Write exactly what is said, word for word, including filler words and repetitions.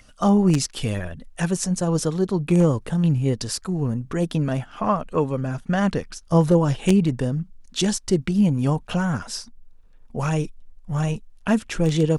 always cared, ever since I was a little girl, coming here to school and breaking my heart over mathematics, although I hated them, just to be in your class. Why, why, I've treasured a